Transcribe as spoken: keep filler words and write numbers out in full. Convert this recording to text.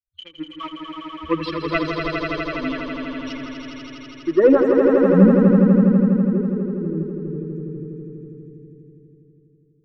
חודש עבודה כדי לעשות את זה